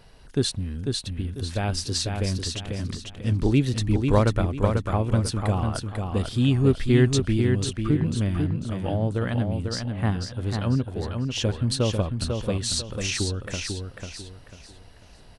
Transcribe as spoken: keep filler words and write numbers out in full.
This knew this to be the vastest advantage, and believed it to be brought about by the providence of God, that he who appeared to be the most prudent man of all their enemies had, of his own accord, shut himself up in a place of sure custody.